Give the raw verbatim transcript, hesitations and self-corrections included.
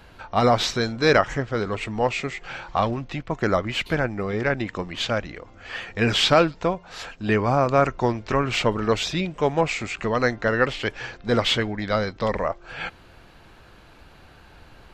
al ascender a jefe de los Mossos a un tipo que la víspera no era ni comisario. El salto le va a dar control sobre los cinco Mossos que van a encargarse de la seguridad de Torra.